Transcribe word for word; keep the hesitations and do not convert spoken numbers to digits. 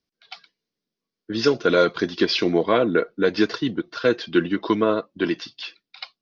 Visant à la prédication morale, la diatribe traite de lieux communs de l'éthique.